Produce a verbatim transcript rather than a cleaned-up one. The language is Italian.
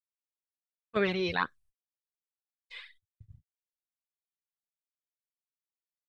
Poverina.